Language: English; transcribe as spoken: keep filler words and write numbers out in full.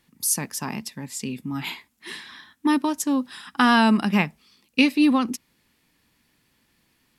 so excited to receive my my bottle. Um, okay, if you want